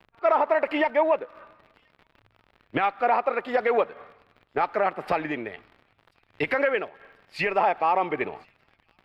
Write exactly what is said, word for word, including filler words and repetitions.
අක්කර හතරට කීයක් ගෙව්වද? මේ අක්කර හතරට කීයක් ගෙව්වද? මේ අක්කර හතරට සල්ලි දෙන්නේ නැහැ. එකඟ වෙනවා. සියයට දහයක් ආරම්භ දෙනවා.